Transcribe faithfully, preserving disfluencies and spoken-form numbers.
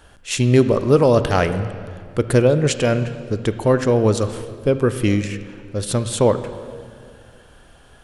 She knew but little Italian, but could understand that the cordial was a febrifuge of some sort.